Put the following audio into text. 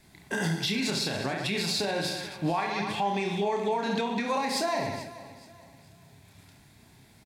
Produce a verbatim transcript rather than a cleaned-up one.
Jesus said, right? Jesus says, why do you call me Lord, Lord, and don't do what I say?